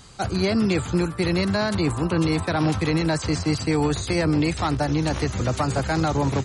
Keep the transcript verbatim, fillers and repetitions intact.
Iaino ny hevon'ny olom-pirenena ny vondron'ny fiarahamonim-pirenena C C C O C amin'ny fandaniana tety volam-panjakana roa amby